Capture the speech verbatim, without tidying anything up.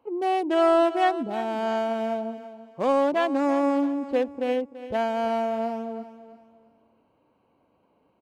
né dove andar, ora non c'è fretta.